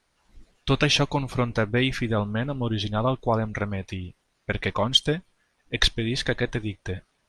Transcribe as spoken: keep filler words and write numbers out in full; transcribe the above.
Tot això confronta bé i fidelment amb l'original al qual em remet i, perquè conste, expedisc aquest edicte.